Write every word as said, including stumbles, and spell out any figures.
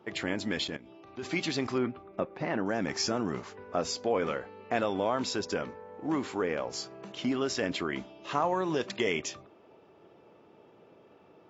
transmission. The features include a panoramic sunroof, a spoiler, an alarm system, roof rails, keyless entry, power liftgate,